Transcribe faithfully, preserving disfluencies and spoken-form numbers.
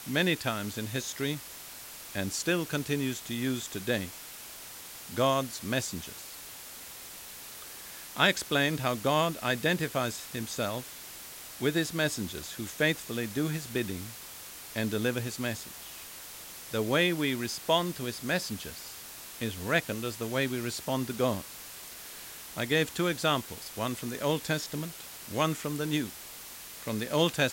Many times in history, and still continues to use today, God's messengers. I explained how God identifies himself with his messengers who faithfully do his bidding and deliver his message. The way we respond to his messengers is reckoned as the way we respond to God. I gave two examples, one from the Old Testament, one from the New. From the Old Testament,